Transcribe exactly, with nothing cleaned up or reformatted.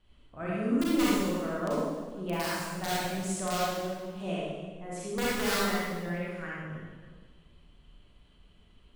"Are you the little girl?" he asked without any startled "hey" as he looked down at her very kindly.